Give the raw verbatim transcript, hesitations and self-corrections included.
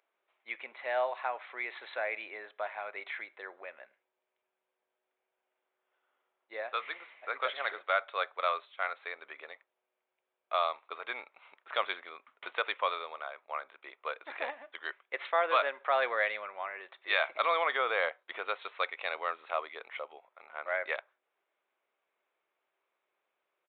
You can tell how free a society is by how they treat their women. Yeah. So I think this, that I think question kind of goes back to like what I was trying to say in the beginning. Um, because I didn't. This conversation is definitely farther than when I wanted it to be, but it's okay. It's a group. It's farther but, than probably where anyone wanted it to be. Yeah, I don't really want to go there because that's just like a can of worms. Is how we get in trouble. And, and right. Yeah.